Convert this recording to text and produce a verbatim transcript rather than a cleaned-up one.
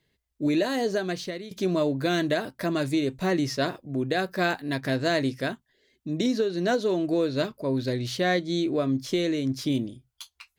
Wilaya za mashariki mwa Uganda kama vile Palisa, Budaka na kadhalika ndizo zinazoongoza kwa uzalishaji wa mchele nchini.